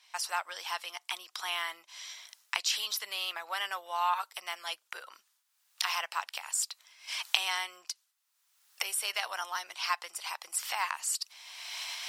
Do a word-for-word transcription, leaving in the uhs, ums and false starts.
without really having any plan. I changed the name, I went on a walk, and then like, boom, I had a podcast. And they say that when alignment happens, it happens fast.